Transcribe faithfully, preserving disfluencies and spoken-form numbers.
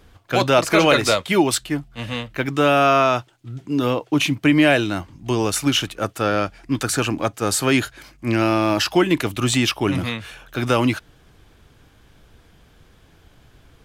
когда вот, открывались когда. киоски, угу. когда э, очень премиально было слышать от, э, ну, так скажем, от э, своих э, школьников, друзей школьных, угу. когда у них